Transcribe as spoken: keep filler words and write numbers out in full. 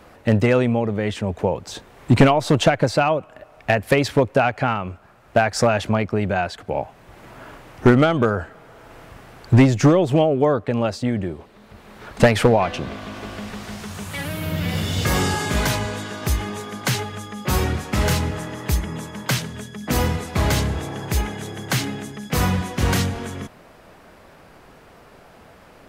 and daily motivational quotes. You can also check us out at facebook.com backslash Mike Lee Basketball. Remember, these drills won't work unless you do. Thanks for watching.